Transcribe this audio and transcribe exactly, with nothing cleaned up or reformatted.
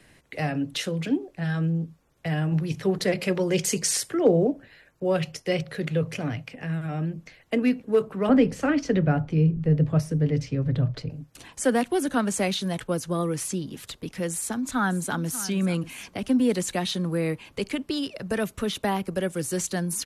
um, children, um, um, we thought, okay, well, let's explore what that could look like. Um, and we were rather excited about the, the, the possibility of adopting. So that was a conversation that was well received, because sometimes, sometimes I'm assuming I'm... that can be a discussion where there could be a bit of pushback, a bit of resistance